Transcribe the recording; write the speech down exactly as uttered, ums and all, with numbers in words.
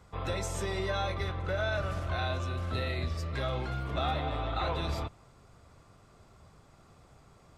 They say I get better as the days go by. I just